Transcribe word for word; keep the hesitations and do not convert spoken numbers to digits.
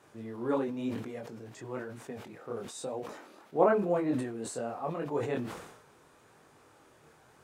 then you really need to be up to the two hundred fifty hertz. So what I'm going to do is uh, I'm going to go ahead and